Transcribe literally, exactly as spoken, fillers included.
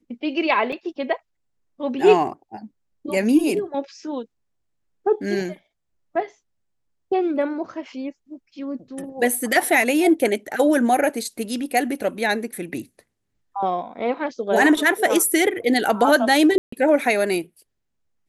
بتجري عليكي كده وبيجري اه وبيجري جميل. ومبسوط. قد ايه امم ده؟ بس كان دمه خفيف وكيوت و... بس ده فعليا كانت اول مره تش- تجيبي كلب تربيه عندك في البيت. اه يعني واحنا صغيرين وانا مش عارفه ايه السر ان الابهات عطل. دايما بيكرهوا الحيوانات.